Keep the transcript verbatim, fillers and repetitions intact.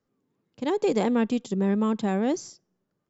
can I take the M R T to Marymount Terrace